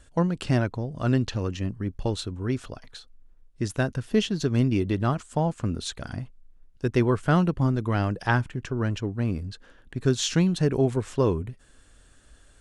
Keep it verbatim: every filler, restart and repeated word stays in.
or mechanical, unintelligent, repulsive reflex, is that the fishes of India did not fall from the sky, that they were found upon the ground after torrential rains because streams had overflowed